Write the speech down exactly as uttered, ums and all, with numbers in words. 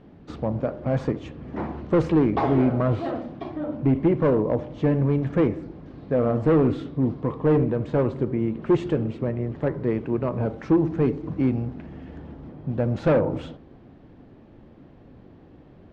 From that passage. Firstly, we must be people of genuine faith. There are those who proclaim themselves to be Christians when in fact they do not have true faith in themselves.